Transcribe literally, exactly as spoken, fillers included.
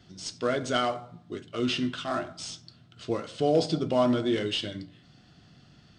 and spreads out with ocean currents before it falls to the bottom of the ocean